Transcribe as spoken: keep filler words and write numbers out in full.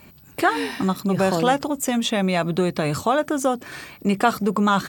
כן, אנחנו בהחלט רוצים שהם יאבדו את היכולת הזאת. ניקח דוגמה